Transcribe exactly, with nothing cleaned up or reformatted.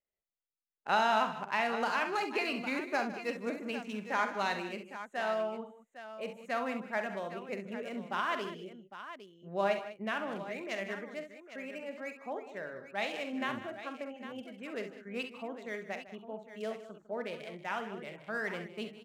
Uh, I lo I'm, like, getting goosebumps just listening to you talk, Lottie. It's so it's so incredible because you embody what not only Dream Manager, but just creating a great culture, right? And that's what companies need to do is create cultures that people feel supported and valued and heard and think